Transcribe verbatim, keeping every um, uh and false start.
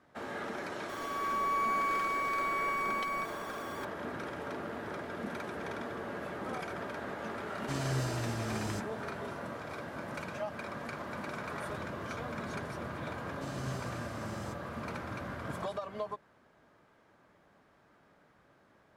Gospodar mnogo